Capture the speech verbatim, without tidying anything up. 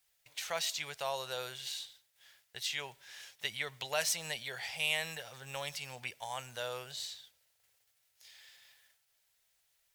trust you with all of those, that you'll, that your blessing, that your hand of anointing will be on those.